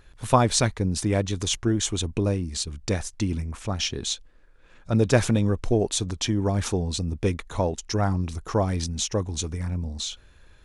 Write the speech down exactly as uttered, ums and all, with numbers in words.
For five seconds the edge of the spruce was a blaze of death-dealing flashes, and the deafening reports of the two rifles and the big Colt drowned the cries and struggles of the animals.